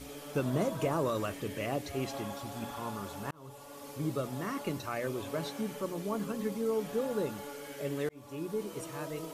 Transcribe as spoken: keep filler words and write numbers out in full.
The Met Gala left a bad taste in Keke Palmer's mouth. Reba McEntire was rescued from a one hundred year old building, and Larry David is having